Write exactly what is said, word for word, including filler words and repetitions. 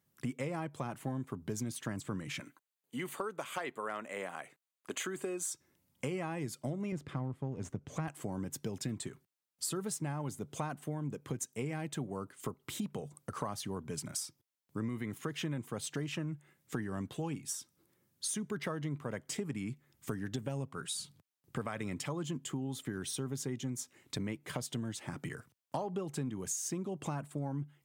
the A I platform for business transformation. You've heard the hype around A I. The truth is, A I is only as powerful as the platform it's built into. ServiceNow is the platform that puts A I to work for people across your business, removing friction and frustration for your employees, supercharging productivity for your developers, providing intelligent tools for your service agents to make customers happier, all built into a single platform